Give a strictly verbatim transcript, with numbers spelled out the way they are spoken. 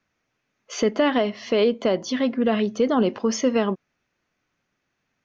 Cet arrêt fait état d'irrégularités dans les procès-verbaux.